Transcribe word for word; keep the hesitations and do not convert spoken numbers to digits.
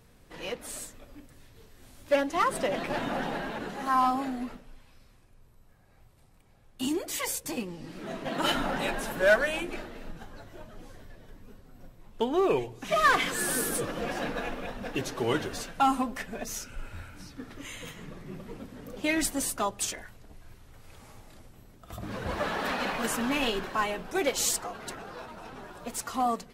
It's fantastic. How interesting. It's very blue. Yes. It's gorgeous. Oh, good. Here's the sculpture. It was made by a British sculptor. It's called